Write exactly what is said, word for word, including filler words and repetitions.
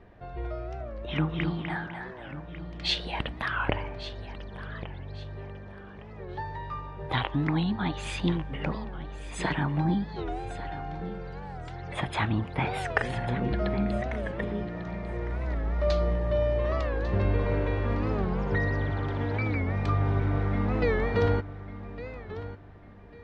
Lumina, siertare, dar nu-i mai simplu să rămâi, să-ți amintesc sărutul.